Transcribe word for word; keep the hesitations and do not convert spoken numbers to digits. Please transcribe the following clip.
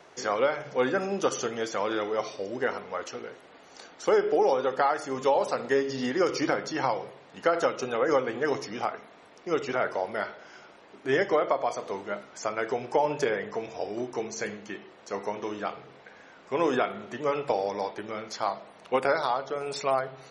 時候咧，我哋因着信嘅時候，我哋就會有好嘅行為出嚟。所以保羅就介紹咗神嘅義呢個主題之後，而家就進入一個另一個主題。呢、這個主題係講咩啊？另一個一百八十度嘅，神係咁乾淨、咁好、咁聖潔，就講到人，講到人點樣墮落、點樣差。我睇下一張 slide，